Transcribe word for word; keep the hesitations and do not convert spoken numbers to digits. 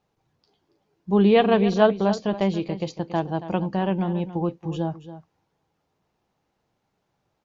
Volia revisar el pla estratègic aquesta tarda, però encara no m'hi he pogut posar.